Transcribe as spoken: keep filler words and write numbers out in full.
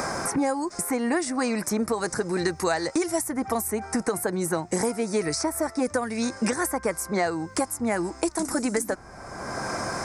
Miaou, c'est le jouet ultime pour votre boule de poil. Il va se dépenser tout en s'amusant. Réveillez le chasseur qui est en lui grâce à Cats Miaou. Cats Miaou est un produit best-of.